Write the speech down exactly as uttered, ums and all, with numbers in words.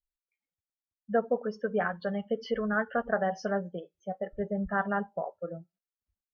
Dopo questo viaggio ne fecero un altro attraverso la Svezia per presentarla al popolo.